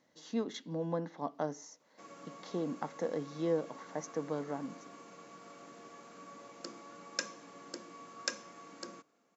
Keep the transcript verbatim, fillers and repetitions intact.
huge moment for us. It came after a year of festival runs.